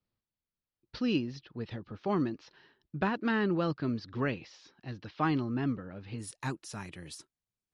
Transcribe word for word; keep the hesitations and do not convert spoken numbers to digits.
Pleased with her performance, Batman welcomes Grace as the final member of his Outsiders.